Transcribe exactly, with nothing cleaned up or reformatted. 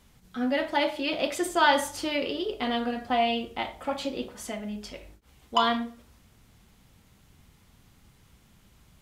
I'm going to play for you exercise two E, and I'm going to play at crotchet equals seventy-two. One,